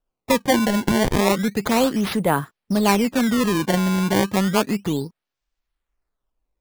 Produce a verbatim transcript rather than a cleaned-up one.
Petang dan ayat-ayat di P K I sudah melarikan diri dan meninggalkan bot itu.